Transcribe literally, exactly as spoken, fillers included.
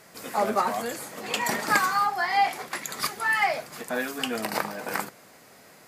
All the boxes? Oh, wait. Wait. If I only know